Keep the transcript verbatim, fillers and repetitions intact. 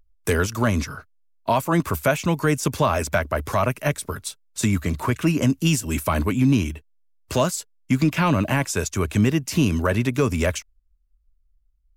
there's Grainger, offering professional-grade supplies backed by product experts so you can quickly and easily find what you need. Plus, you can count on access to a committed team ready to go the extra